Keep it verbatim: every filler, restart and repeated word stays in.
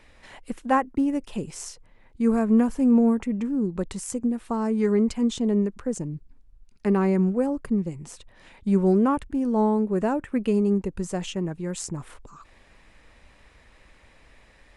If that be the case, you have nothing more to do but to signify your intention in the prison, and I am well convinced you will not be long without regaining the possession of your snuff-box.